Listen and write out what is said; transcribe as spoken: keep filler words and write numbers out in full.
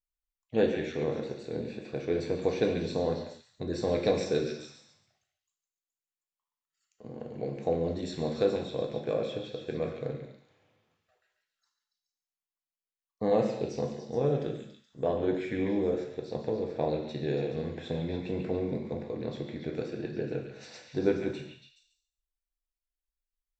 Ouais, il fait chaud, ouais, cette semaine, il fait très chaud. Et la semaine prochaine, on descend, à- on descend à quinze seize. Bon, on prend moins dix, moins treize hein, sur la température, ça fait mal quand même. Ouais, ça peut être sympa. Ouais, peut-être. Barbecue, ouais, ça peut être sympa, on va faire des petits. Des- En plus, on aime bien le ping-pong, donc on pourra bien s'occuper, passer des belles, des belles petites.